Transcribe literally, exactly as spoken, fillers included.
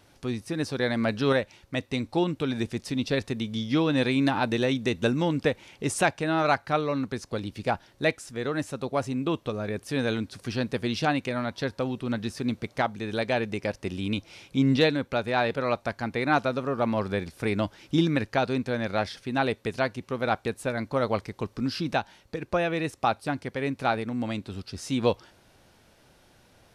Posizione Soriana Maggiore mette in conto le defezioni certe di Ghiglione, Reina, Adelaide e Dalmonte e sa che non avrà Callon per squalifica. L'ex Verona è stato quasi indotto alla reazione dall'insufficiente Feliciani, che non ha certo avuto una gestione impeccabile della gara e dei cartellini. Ingenuo e plateale però l'attaccante Granata dovrà ora mordere il freno. Il mercato entra nel rush finale e Petracchi proverà a piazzare ancora qualche colpo in uscita per poi avere spazio anche per entrate in un momento successivo.